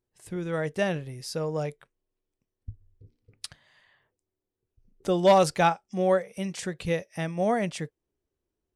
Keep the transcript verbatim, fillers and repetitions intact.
through their identity. So like the laws got more intricate and more intricate